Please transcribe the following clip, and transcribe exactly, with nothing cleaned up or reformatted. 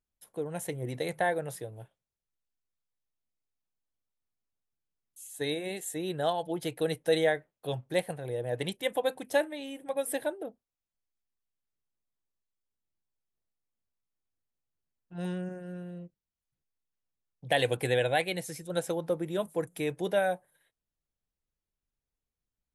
con una señorita que estaba conociendo. Sí, sí, no, pucha, es que una historia compleja en realidad. Mira, ¿tenéis tiempo para escucharme y irme aconsejando? Mm, dale, porque de verdad que necesito una segunda opinión porque, puta,